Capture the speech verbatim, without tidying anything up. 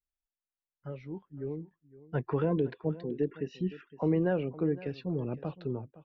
Un jour, Young, un Coréen de trente ans dépressif, emménage en colocation dans l'appartement.